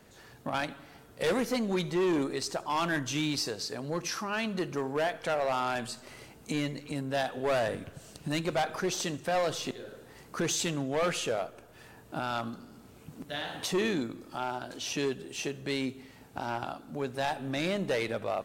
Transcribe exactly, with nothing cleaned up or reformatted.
right? Everything we do is to honor Jesus, and we're trying to direct our lives in, in that way. Think about Christian fellowship, Christian worship. Um, that too uh, should should be uh, with that mandate above